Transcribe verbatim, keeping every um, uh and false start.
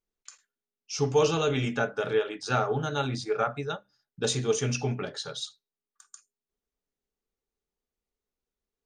Suposa l'habilitat de realitzar una anàlisi ràpida de situacions complexes.